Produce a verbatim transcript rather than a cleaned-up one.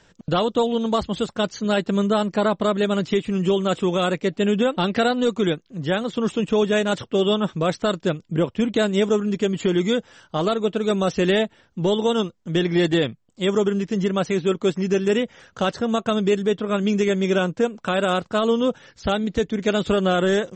Давыт оглунун басма сөз катчысынын айтымында Анкара проблеманын чечүүнүн жолун ачууга аракеттенүүдө. Анкаранын өкүлү жаңы сунуштун чоо жайын ачыктоодон баш тартты. Бирок Түркиянын Евро биримдикке мүчөлүгү алар көтөргөн маселе болгонун белгиледи. Евро биримдиктин жыйырма сегиз өлкөсүнүн лидерлери качкын макамы берилбей турган миңдеген мигрантты кайра артка алууну саммитте Түркиядан суранары